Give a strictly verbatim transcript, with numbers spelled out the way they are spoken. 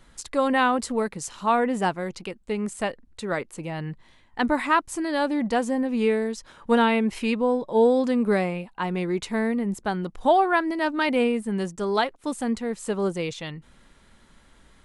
Go now to work as hard as ever to get things set to rights again, and perhaps in another dozen of years, when I am feeble, old, and grey, I may return and spend the poor remnant of my days in this delightful centre of civilization.